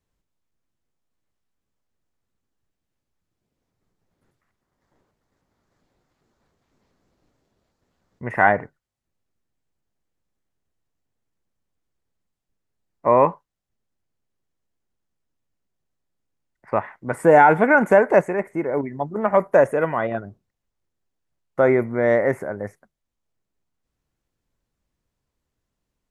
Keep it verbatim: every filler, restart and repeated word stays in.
مش عارف. اه صح، بس على فكرة انت سألت أسئلة كتير قوي، المفروض نحط أسئلة معينة. طيب آه، اسأل اسأل.